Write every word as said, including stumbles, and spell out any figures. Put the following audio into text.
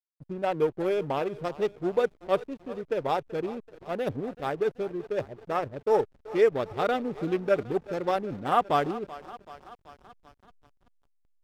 ના લોકોએ મારી સાથે ખૂબ જ અશિષ્ટ રીતે વાત કરી અને હું કાયદેસર રીતે હકદાર હતો તે વધારાનું સિલિન્ડર બુક કરવાની ના પાડી.